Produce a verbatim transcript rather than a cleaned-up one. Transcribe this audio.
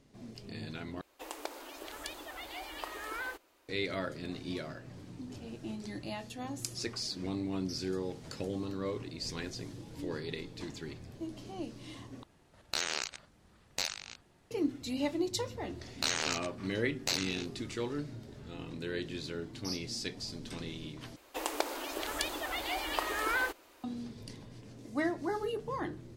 And I'm Mark. A R N E R. Okay, and your address? six one one zero Coleman Road, East Lansing, four eight eight two three. Okay. Do you have any children? Uh, married and two children. Um, their ages are twenty-six and twenty. Um, where where were you born?